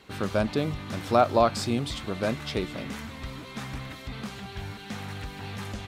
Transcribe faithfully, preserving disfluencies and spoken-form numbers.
for venting and flat lock seams to prevent chafing.